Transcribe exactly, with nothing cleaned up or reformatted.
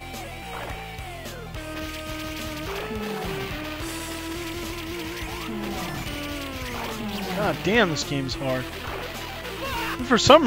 God damn, this game's hard. And for some